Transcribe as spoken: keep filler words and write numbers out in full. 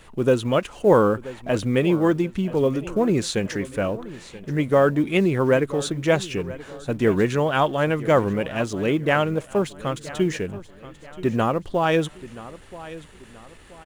with as much horror as many worthy people of the twentieth century felt in regard to any heretical suggestion that the original outline of government as laid down in the first Constitution did not apply as